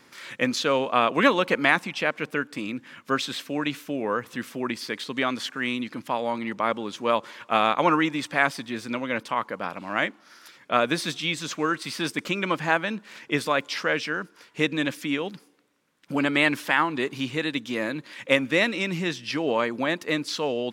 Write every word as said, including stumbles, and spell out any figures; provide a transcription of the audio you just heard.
And so uh, we're going to look at Matthew chapter thirteen, verses forty-four through forty-six. They'll be on the screen. You can follow along in your Bible as well. Uh, I want to read these passages, and then we're going to talk about them, all right? Uh, this is Jesus' words. He says, "The kingdom of heaven is like treasure hidden in a field. When a man found it, he hid it again, and then in his joy went and sold